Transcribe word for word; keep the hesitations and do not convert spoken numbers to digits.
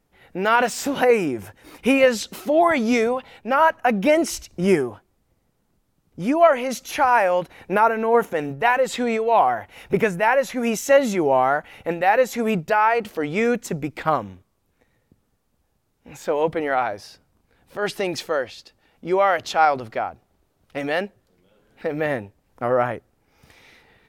not a slave. He is for you, not against you. You are His child, not an orphan. That is who you are, because that is who He says you are, and that is who He died for you to become. So open your eyes. First things first, you are a child of God. Amen? Amen. Amen. All right.